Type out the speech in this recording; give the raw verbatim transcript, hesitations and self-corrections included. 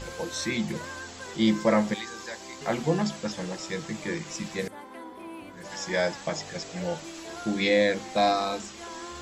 bolsillo y fueran felices, ya que algunas personas sienten que si tienen necesidades básicas como cubiertas,